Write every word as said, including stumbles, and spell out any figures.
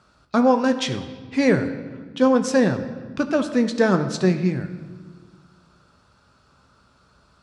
I won't let you. Here, Joe and Sam, put those things down and stay here.